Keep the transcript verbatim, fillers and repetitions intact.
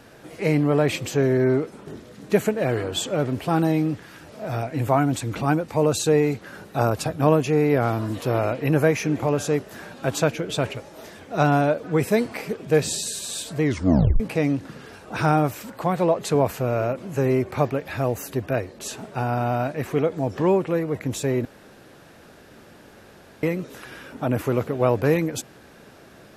In relation to different areas, urban planning, uh, environment and climate policy, uh, technology and uh, innovation policy, et cetera, et cetera. Uh, we think this, these thinking have quite a lot to offer the public health debate. Uh, if we look more broadly, we can see, and if we look at well-being, it's